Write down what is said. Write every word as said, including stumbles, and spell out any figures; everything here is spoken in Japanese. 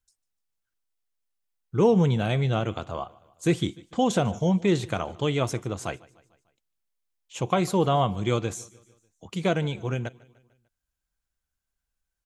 ロームに悩みのある方は、ぜひ当社のホームページからお問い合わせください。初回相談は無料です。お気軽にご連絡